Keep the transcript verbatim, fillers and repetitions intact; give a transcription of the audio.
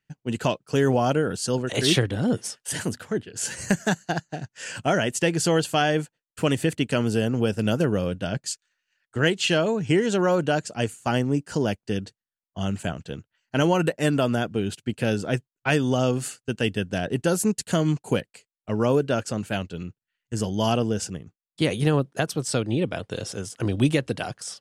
Would you call it Clearwater or Silver Creek? It sure does. Sounds gorgeous. All right. Stegosaurus five twenty fifty comes in with another row of ducks. Great show. Here's a row of ducks I finally collected on Fountain. And I wanted to end on that boost because I, I love that they did that. It doesn't come quick. A row of ducks on Fountain is a lot of listening. Yeah, you know what? That's what's so neat about this is, I mean, we get the ducks.